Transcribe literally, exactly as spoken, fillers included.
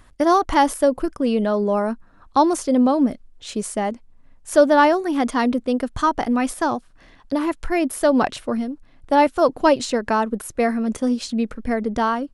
"It all passed so quickly, you know, Laura, almost in a moment," she said, "so that I only had time to think of Papa and myself, and I have prayed so much for him that I felt quite sure God would spare him until he should be prepared to die.